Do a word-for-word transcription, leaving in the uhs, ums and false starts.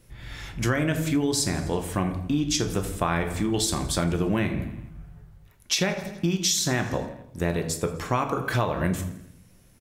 Drain a fuel sample from each of the five fuel sumps under the wing. Check each sample that it's the proper color and